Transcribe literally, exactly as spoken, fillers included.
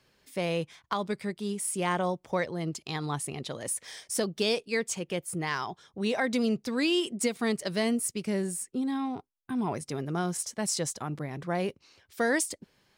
Bay, Albuquerque, Seattle, Portland, and Los Angeles. So get your tickets now. We are doing three different events because, you know, I'm always doing the most. That's just on brand, right? First,